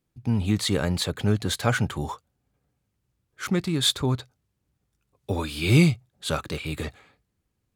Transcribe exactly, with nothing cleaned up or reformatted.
Dann hielt sie ein zerknülltes Taschentuch. »Schmidti ist tot.« »Oh je«, sagte Hegel.